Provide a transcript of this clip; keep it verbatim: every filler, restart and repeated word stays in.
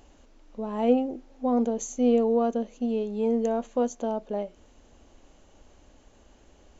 I want to see what he in the first place.